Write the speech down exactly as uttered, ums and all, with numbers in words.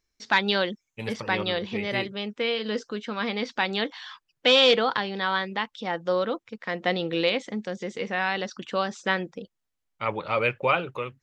Español, En español, español. ok. Te- Generalmente lo escucho más en español, pero hay una banda que adoro que canta en inglés, entonces esa la escucho bastante. a, bu- a ver, ¿cuál? ¿Cuál?